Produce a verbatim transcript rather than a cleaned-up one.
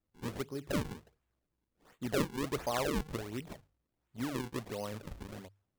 typically present. You don't need to follow a page. You need to join a community.